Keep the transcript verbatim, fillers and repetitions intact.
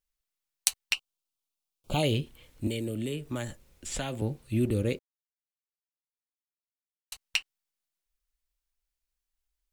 Kae neno le ma Tsavo yudore.